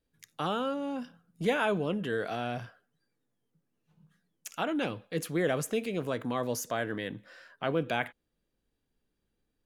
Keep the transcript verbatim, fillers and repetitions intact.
Uh, yeah, I wonder. Uh, I don't know. It's weird. I was thinking of like Marvel Spider-Man. I went back